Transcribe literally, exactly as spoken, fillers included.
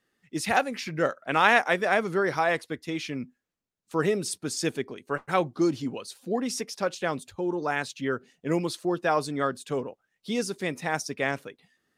is having Shedeur. And I, I, I have a very high expectation for him specifically, for how good he was. forty-six touchdowns total last year and almost four thousand yards total. He is a fantastic athlete.